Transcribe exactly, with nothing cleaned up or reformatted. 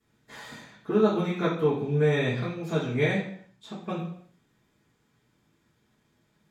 그러다 보니까 또 국내 항공사 중에 첫 번째